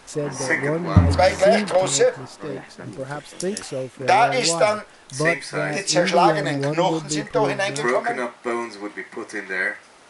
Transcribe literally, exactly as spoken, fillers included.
said that one might seem to make mistakes and perhaps think so for a long while, but that in the end one would be proved. Broken up bones would be put in there.